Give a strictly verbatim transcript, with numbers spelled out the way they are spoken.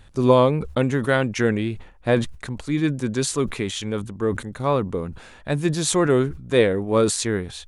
The long underground journey had completed the dislocation of the broken collarbone, and the disorder there was serious.